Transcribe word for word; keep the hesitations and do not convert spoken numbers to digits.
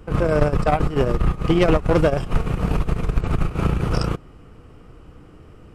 charge ಇದೆ, tea ಎಲ್ಲ ಕುಡ್ದೆ